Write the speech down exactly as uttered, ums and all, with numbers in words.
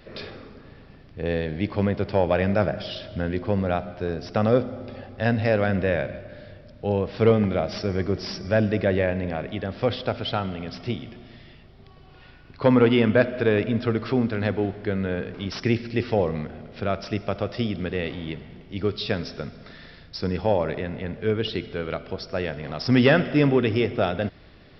Vi kommer inte att ta varenda vers, men vi kommer att stanna upp en här och en där och förundras över Guds väldiga gärningar i den första församlingens tid. Vi kommer att ge en bättre introduktion till den här boken i skriftlig form för att slippa ta tid med det i, i gudstjänsten. Så ni har en, en översikt över apostlagärningarna, som egentligen borde heta den